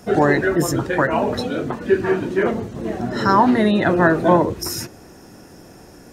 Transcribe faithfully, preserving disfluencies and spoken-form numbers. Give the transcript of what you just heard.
Word is important. How many of our votes